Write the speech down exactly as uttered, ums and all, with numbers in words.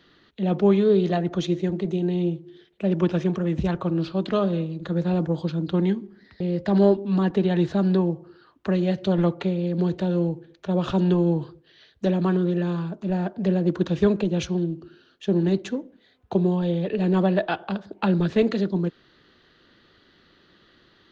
el apoyo y la disposición que tiene la Diputación Provincial con nosotros, eh, encabezada por José Antonio. Eh, estamos materializando proyectos en los que hemos estado trabajando de la mano de la, de la, de la Diputación, que ya son, son un hecho, como eh, la nave almacén que se convirtió